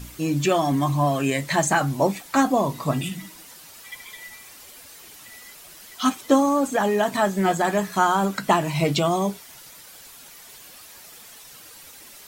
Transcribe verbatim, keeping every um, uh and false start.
این جامه های تصوف قبا کنیم. هفتاد زلت از نظر خلق در حجاب،